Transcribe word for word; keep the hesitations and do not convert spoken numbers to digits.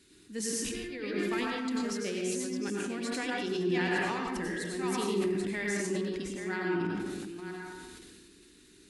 The superior refinement of the space was much more striking than that of authors when seen in comparison with the people around me.